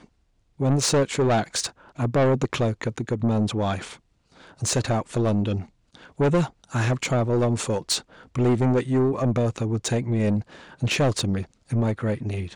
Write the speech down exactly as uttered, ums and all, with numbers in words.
When the search relaxed, I borrowed the cloak of the good man's wife, and set out for London, whither I have travelled on foot, believing that you and Bertha would take me in and shelter me in my great need.